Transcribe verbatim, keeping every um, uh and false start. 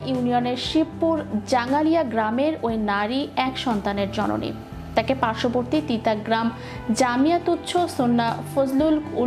ইউনিয়নের শিবপুর জাঙ্গালিয়া গ্রামের ওই নারী এক সন্তানের জননী। তাকে পার্শ্ববর্তী তিতাগ্রাম জামিয়াতুচ্চ সুন্নাহ ফজলুল